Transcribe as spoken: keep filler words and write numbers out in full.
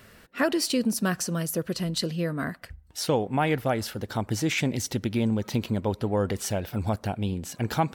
How do students maximise their potential here, Mark? So my advice for the composition is to begin with thinking about the word itself and what that means. And comp-